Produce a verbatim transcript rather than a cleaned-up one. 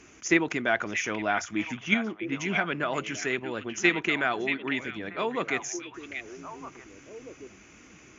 Sable came back on the show last week. Did you did you have a knowledge of Sable? Like when Sable came out, what were you thinking? Like, oh look, it's